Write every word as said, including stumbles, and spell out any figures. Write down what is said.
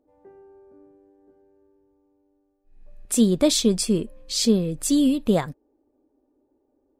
己的失去是基于两